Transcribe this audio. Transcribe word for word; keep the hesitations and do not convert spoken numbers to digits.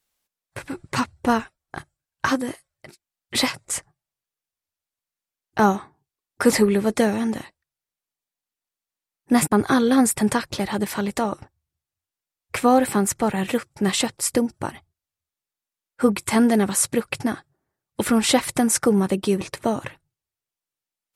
P- pappa hade rätt. Ja, Cthulhu var döende. Nästan alla hans tentakler hade fallit av. Kvar fanns bara ruttna köttstumpar. Huggtänderna var spruckna och från käften skummade gult var.